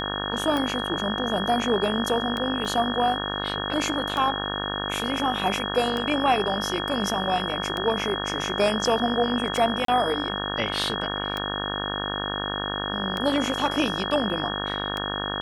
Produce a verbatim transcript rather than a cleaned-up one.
不算是组成部分，但是又跟交通工具相关。是那是不是它实际上还是跟另外一个东西更相关一点，只不过是只是跟交通工具沾边而已？哎，是的。嗯，那就是它可以移动，对吗？